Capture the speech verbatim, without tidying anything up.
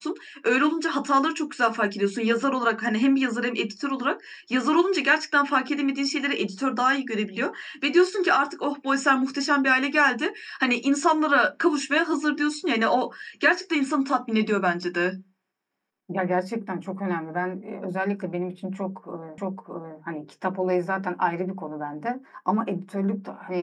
Öyle olunca hataları çok güzel fark ediyorsun. Yazar olarak hani hem yazar hem editör olarak. Yazar olunca gerçekten fark edemediğin şeyleri editör daha iyi görebiliyor. Ve diyorsun ki artık oh bu eser muhteşem bir hale geldi. Hani insanlara kavuşmaya hazır diyorsun ya. Yani o gerçekten insanı tatmin ediyor bence de. Ya gerçekten çok önemli. Ben e, özellikle benim için çok e, çok e, hani kitap olayı zaten ayrı bir konu bende. Ama editörlük de hani